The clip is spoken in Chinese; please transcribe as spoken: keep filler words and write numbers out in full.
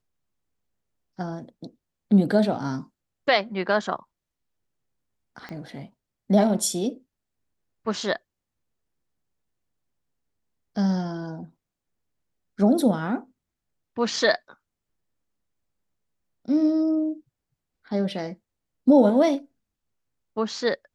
呃，女歌手啊，对，女歌手，还有谁？梁咏琪，不是，呃，容祖儿，不是，嗯，还有谁？莫文蔚，不是，